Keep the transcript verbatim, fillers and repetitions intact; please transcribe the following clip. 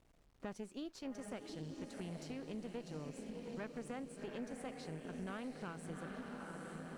That is, each intersection between two individuals represents the intersection of nine classes of